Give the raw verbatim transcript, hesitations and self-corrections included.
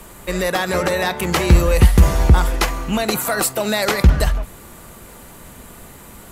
And that I know that I can be with. Uh, money first on that Richter.